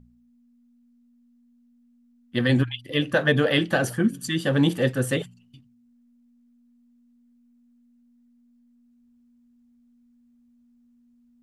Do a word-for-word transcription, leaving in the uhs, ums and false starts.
Ja, wenn du nicht älter, wenn du älter als fünfzig, aber nicht älter als sechzig.